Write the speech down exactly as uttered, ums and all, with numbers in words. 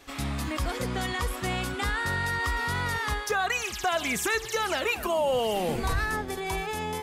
Me corto las venas. Charita Lisset Yanarico. Madre.